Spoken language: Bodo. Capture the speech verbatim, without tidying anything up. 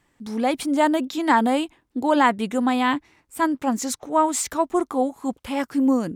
बुलायफिनजानो गिनानै गला बिगोमाया सान फ्रान्सिस्क'आव सिखावफोरखौ होबथायाखैमोन।